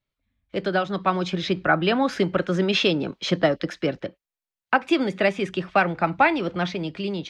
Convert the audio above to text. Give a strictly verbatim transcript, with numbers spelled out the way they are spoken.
Это должно помочь решить проблему с импортозамещением, считают эксперты. Активность российских фармкомпаний в отношении клинических